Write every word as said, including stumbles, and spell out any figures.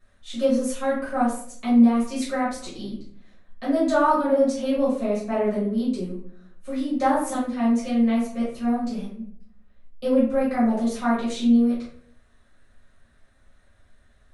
She gives us hard crusts and nasty scraps to eat, and the dog under the table fares better than we do, for he does sometimes get a nice bit thrown to him. It would break our mother's heart if she knew it.